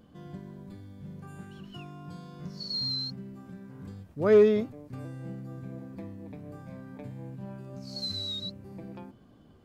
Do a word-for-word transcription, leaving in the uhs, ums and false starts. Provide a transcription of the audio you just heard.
Wait.